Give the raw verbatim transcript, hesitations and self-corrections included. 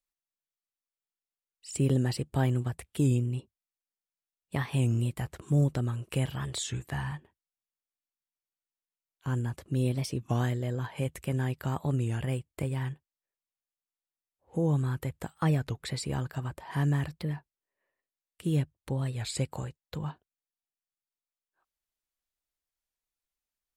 Silmäsi painuvat kiinni ja hengität muutaman kerran syvään. Annat mielesi vaellella hetken aikaa omia reittejään. Huomaat, että ajatuksesi alkavat hämärtyä, kieppua ja sekoittua.